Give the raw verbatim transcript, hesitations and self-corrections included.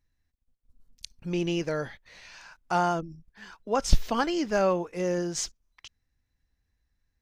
Me neither. Um, what's funny though is